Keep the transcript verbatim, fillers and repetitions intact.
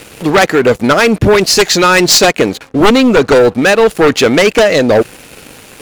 record of nine point six nine seconds, winning the gold medal for Jamaica in the